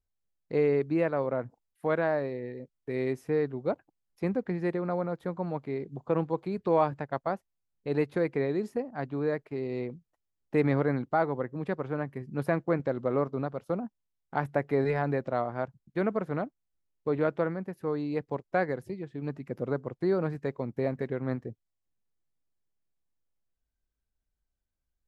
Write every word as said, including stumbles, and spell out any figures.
eh, vida laboral fuera de, de ese lugar. Siento que sí sería una buena opción como que buscar un poquito, hasta capaz el hecho de querer irse ayude a que te mejoren el pago, porque hay muchas personas que no se dan cuenta del valor de una persona hasta que dejan de trabajar. Yo en lo personal, pues yo actualmente soy Sport Tagger, sí, yo soy un etiquetador deportivo, no sé si te conté anteriormente.